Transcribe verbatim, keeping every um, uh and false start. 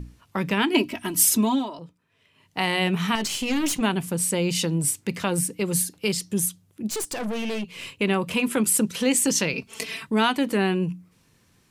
organic and small, um, had huge manifestations because it was it was just a really, you know, came from simplicity rather than